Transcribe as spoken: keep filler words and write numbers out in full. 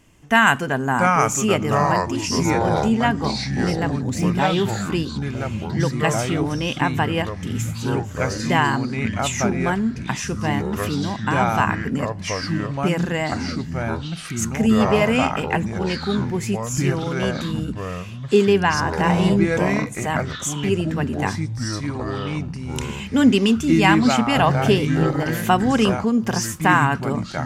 Dato dalla poesia del romanticismo, dilagò nella musica e offrì l'occasione a vari artisti, da Schumann a Chopin fino a Wagner, per scrivere alcune composizioni di elevata e intensa spiritualità. Non dimentichiamoci però che il favore incontrastato